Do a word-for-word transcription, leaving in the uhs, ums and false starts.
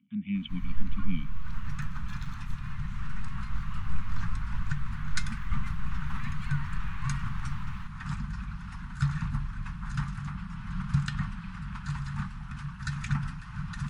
And here's what happened to her.